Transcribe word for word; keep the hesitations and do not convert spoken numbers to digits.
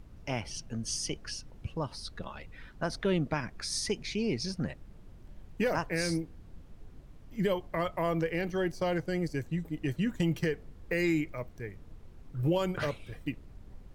S and six Plus guy. That's going back six years, isn't it? Yeah, That's... and you know, on, on the Android side of things, if you can, if you can get a update, one update,